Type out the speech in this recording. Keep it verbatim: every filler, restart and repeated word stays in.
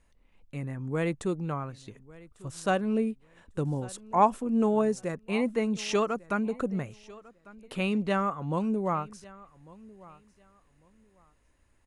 and am ready to acknowledge it. For suddenly, the most awful noise that anything short of thunder could make came down among the rocks,